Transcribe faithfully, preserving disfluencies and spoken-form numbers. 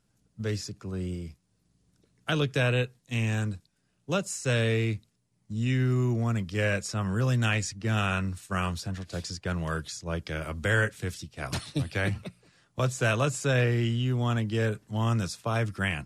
basically, I looked at it, and let's say you want to get some really nice gun from Central Texas Gun Works, like a, a Barrett fifty cal, okay? What's that? Let's say you want to get one that's five grand.